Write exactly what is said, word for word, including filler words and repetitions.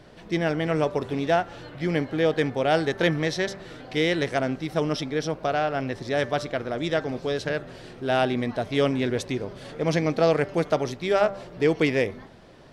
Tienen al menos la oportunidad de un empleo temporal de tres meses que les garantiza unos ingresos para las necesidades básicas de la vida, como puede ser la alimentación y el vestido. Hemos encontrado respuesta positiva de U P YD.